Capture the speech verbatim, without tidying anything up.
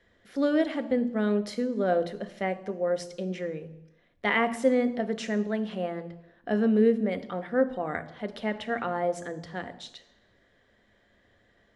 Fluid had been thrown too low to effect the worst injury. The accident of a trembling hand, of a movement on her part, had kept her eyes untouched.